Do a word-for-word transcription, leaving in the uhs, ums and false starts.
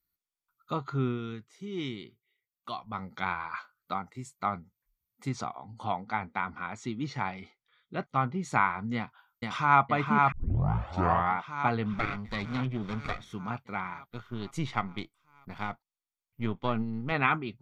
ก็คือที่เกาะบังกาตอนที่ตอนที่สองของการตามหาศรีวิชัยและตอนที่สามเนี่ยพาไปที่ปาเลมบังแต่ยังอยู่บนเกาะสุมาตราก็คือที่ชัมบินะครับอยู่บนแม่น้ำอีก